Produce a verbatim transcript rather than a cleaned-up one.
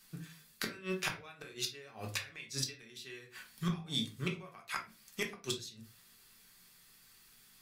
跟台湾的一些哦台美之间的一些贸易没有办法谈，因为它不是新